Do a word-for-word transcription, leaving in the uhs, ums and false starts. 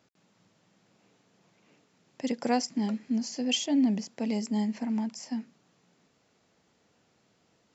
прекрасная но совершенно бесполезная информация